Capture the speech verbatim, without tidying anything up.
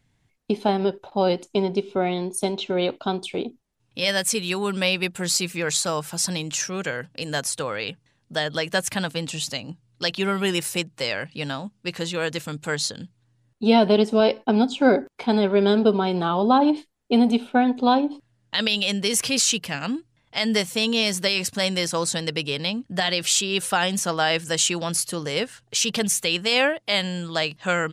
if I'm a poet in a different century or country. Yeah, that's it. You would maybe perceive yourself as an intruder in that story. That like that's kind of interesting. Like you don't really fit there, you know, because you're a different person. Yeah, that is why I'm not sure. Can I remember my now life in a different life? I mean, in this case, she can. And the thing is, they explain this also in the beginning, that if she finds a life that she wants to live, she can stay there and like her